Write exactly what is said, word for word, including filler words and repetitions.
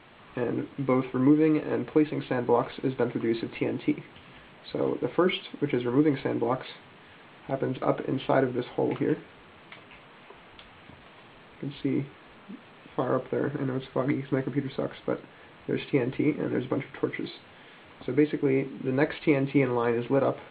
and both removing and placing sand blocks is done through the use of T N T. So the first, which is removing sand blocks, happens up inside of this hole here. You can see far up there. I know it's foggy because my computer sucks, but there's T N T and there's a bunch of torches. So basically, the next T N T in line is lit up